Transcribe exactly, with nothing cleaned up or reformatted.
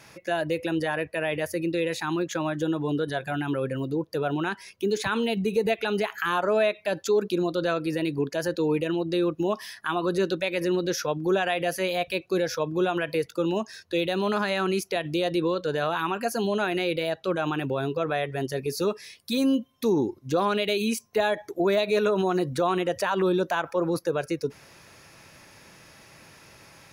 দেখলাম যে আরেকটা রাইড আছে, কিন্তু এটা সাময়িক সময়ের জন্য বন্ধ, যার কারণে আমরা ওইটার মধ্যে উঠতে পারবো না। কিন্তু সামনের দিকে দেখলাম যে আরও একটা চোরকির মতো দেওয়া কি জানি ঘুরতে আছে, তো ওইটার মধ্যেই উঠবো। আমাকে যেহেতু প্যাকেজের মধ্যে সবগুলা রাইড আছে, এক এক করে সবগুলো আমরা টেস্ট করবো। তো এটা মনে হয় এখন স্টার্ট দিয়ে দিব। তো দেখো আমার কাছে মনে হয় না এটা এতটা মানে ভয়ঙ্কর বা অ্যাডভেঞ্চার কিছু, কিন্তু যখন এটা স্টার্ট হয়ে গেল, মানে যখন এটা চালু হইলো তারপর বুঝতে পারছি। তো